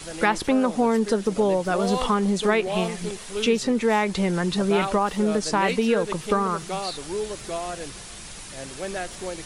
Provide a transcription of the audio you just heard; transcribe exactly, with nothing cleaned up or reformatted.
Grasping the horns of the bull that was upon his right hand, Jason dragged him until he had brought him beside the yoke of bronze. And when that's going to